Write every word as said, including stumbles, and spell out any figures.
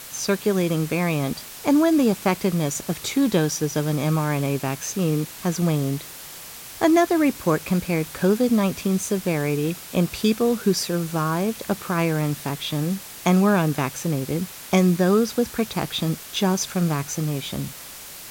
circulating variant, and when the effectiveness of two doses of an mRNA vaccine has waned. Another report compared COVID nineteen severity in people who survived a prior infection and were unvaccinated, and those with protection just from vaccination.